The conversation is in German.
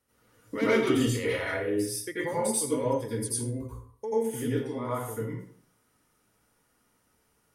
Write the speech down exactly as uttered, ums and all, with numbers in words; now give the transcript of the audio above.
Wenn du dich beeilst, bekommst du noch den Zug um Viertel nach fünf.